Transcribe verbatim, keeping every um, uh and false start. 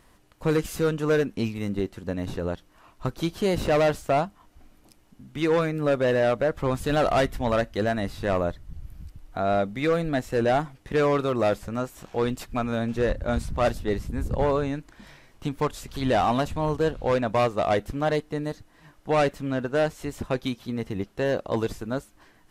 koleksiyoncuların ilgileneceği türden eşyalar. Hakiki eşyalarsa bir oyunla beraber profesyonel item olarak gelen eşyalar. Ee, bir oyun mesela pre-orderlarsınız, oyun çıkmadan önce ön sipariş verirsiniz. O oyun Team Fortress iki ile anlaşmalıdır. Oyuna bazı itemlar eklenir. Bu itemları da siz hakiki nitelikte alırsınız